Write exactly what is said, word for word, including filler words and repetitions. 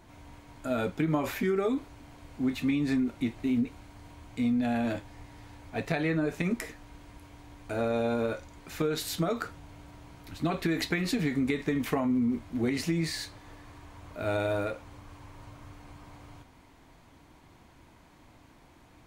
uh, Primavera, which means in in in uh, Italian, I think, uh, first smoke. It's not too expensive. You can get them from Wesley's. Uh,